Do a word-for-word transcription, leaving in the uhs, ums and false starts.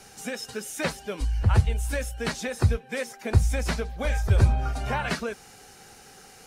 Resist the system. I insist the gist of this consists of wisdom. Cataclysm.